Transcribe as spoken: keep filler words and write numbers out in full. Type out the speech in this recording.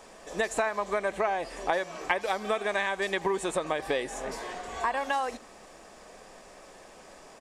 Next time I'm gonna try. I, I I'm not gonna have any bruises on my face. I don't know.